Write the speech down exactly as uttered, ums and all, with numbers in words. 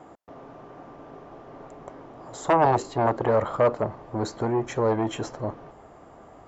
Особенности матриархата в истории человечества.